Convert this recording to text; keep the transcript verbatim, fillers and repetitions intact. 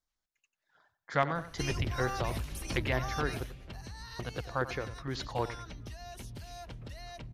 Drummer Timothy Herzog began touring with the departure of Bruce Coldren.